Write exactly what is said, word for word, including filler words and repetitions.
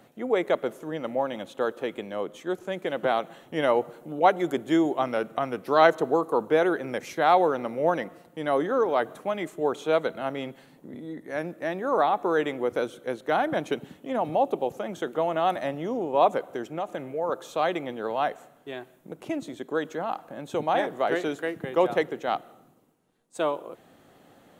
You wake up at three in the morning and start taking notes. You're thinking about, you know, what you could do on the, on the drive to work, or better, in the shower in the morning. You know, you're like twenty-four seven. I mean, you, and, and you're operating with, as, as Guy mentioned, you know, multiple things are going on, and you love it. There's nothing more exciting in your life. Yeah. McKinsey's a great job. And so my yeah, advice great, is great, great go job. take the job. So